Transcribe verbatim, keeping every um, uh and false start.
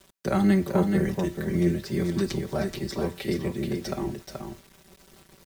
The unincorporated community of Little Black is located in the town.